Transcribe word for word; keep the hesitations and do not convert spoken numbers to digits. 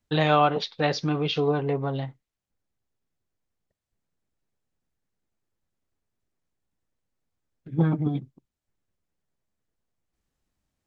है और स्ट्रेस में भी शुगर लेवल है। हम्म हम्म।